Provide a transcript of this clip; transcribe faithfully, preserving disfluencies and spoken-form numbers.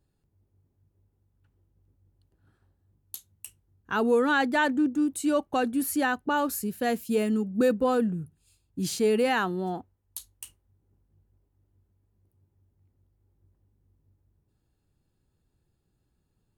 Àwòrán ajá dúdú tí ó kọjú sí apá òsì fẹ́ fi ẹnu gbé bọ́ọ̀lù ìṣeré àwọn.